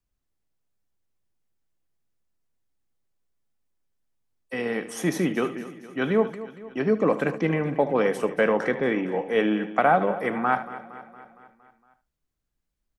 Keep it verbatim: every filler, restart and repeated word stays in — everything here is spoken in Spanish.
Eh, sí, sí, yo, yo digo, yo digo que los tres tienen un poco de eso, pero ¿qué te digo? El Prado es más,